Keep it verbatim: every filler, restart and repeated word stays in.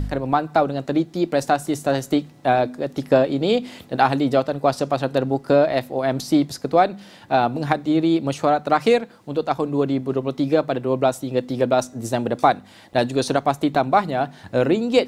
akan memantau dengan teliti prestasi statistik uh, ketika ini, dan ahli jawatankuasa pasaran terbuka F O M C Persekutuan uh, menghadiri mesyuarat terakhir untuk tahun dua ribu dua puluh tiga pada dua belas hingga tiga belas Disember depan. Dan juga sudah pasti tambahnya ringgit